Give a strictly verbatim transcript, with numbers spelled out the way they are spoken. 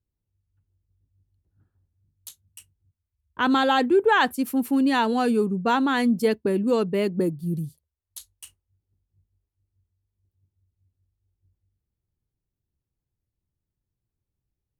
Àmàlà dúdú àti funfun ni àwọn Yorùbá máa ń jẹ pẹ̀lú ọbẹ̀ gbẹ̀gìrì.